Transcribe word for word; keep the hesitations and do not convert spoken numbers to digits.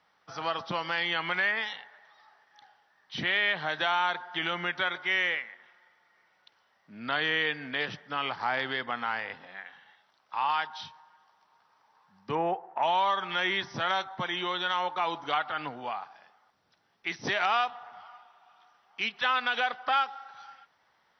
दस वर्षों में ही हमने छह हजार किलोमीटर के नए नेशनल हाईवे बनाए हैं। आज दो और नई सड़क परियोजनाओं का उद्घाटन हुआ है। इससे अब ईटानगर तक